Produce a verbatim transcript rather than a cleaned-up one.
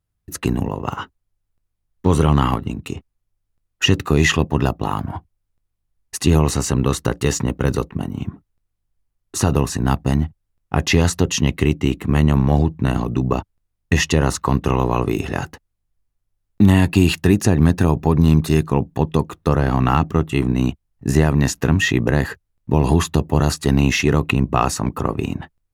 vždycky nulová. Pozrel na hodinky. Všetko išlo podľa plánu. Stihol sa sem dostať tesne pred zotmením. Sadol si na peň a čiastočne krytý kmeňom mohutného duba ešte raz kontroloval výhľad. Nejakých tridsať metrov pod ním tiekol potok, ktorého náprotivný, zjavne strmší breh bol husto porastený širokým pásom krovín.